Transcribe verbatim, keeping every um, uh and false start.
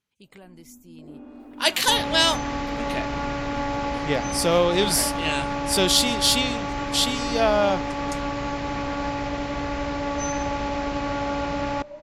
I clandestini. I kind of, well, okay. Yeah, so it was, yeah. So she, she, she, uh...